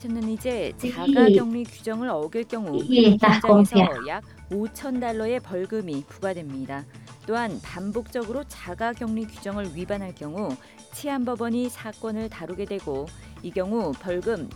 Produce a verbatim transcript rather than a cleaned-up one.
저는 이제 자가격리 규정을 어길 경우 공장에서 약 오천 달러의 벌금이 부과됩니다. 또한 반복적으로 자가격리 규정을 위반할 경우 치안법원이 사건을 다루게 되고 이 경우 벌금